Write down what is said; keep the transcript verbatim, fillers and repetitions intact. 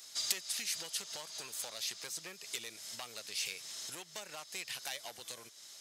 তেত্রিশ বছর পর কোন ফরাসি প্রেসিডেন্ট এলেন বাংলাদেশে। রোববার রাতে ঢাকায় অবতরণ